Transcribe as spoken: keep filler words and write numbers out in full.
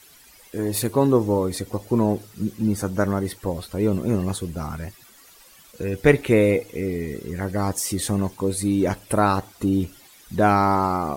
Eh, secondo voi, se qualcuno mi mi sa dare una risposta, io, no- io non la so dare, eh, perché eh, i ragazzi sono così attratti da